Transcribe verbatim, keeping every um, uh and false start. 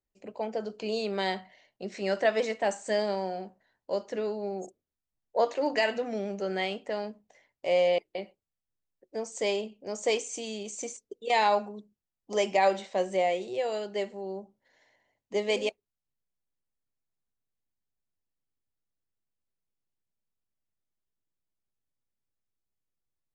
por conta do clima, enfim, outra vegetação, outro, outro lugar do mundo, né? Então, é, não sei, não sei se, se seria algo legal de fazer aí ou eu devo, deveria.